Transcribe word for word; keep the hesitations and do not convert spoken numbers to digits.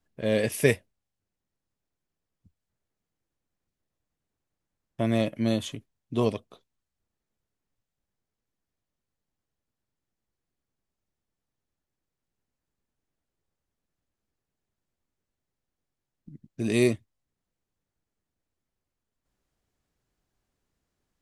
آه، الث. انا ماشي. دورك. الايه؟